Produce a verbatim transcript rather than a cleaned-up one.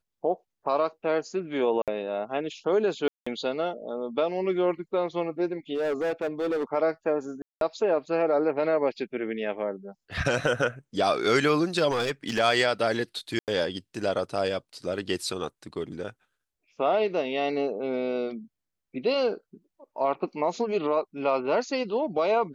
Çok karaktersiz bir olay ya. Hani şöyle söyleyeyim sana. e, Ben onu gördükten sonra dedim ki ya zaten böyle bir karaktersizlik yapsa yapsa herhalde Fenerbahçe tribünü yapardı. Ya öyle olunca ama hep ilahi adalet tutuyor ya. Gittiler hata yaptılar. Getson attı golü de. Sahiden yani e, bir de artık nasıl bir ra- lazerseydi o bayağı